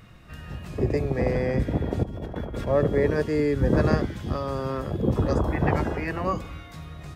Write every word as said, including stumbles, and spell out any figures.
ඉතින් මේ ඔයාලට පේනවා ඇති මෙතන ඩස්ට්බින් එකක් තියෙනවා.